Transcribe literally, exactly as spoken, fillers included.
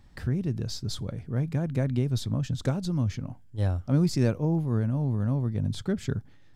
created this this way, right? God God gave us emotions. God's emotional. Yeah. I mean, we see that over and over and over again in Scripture.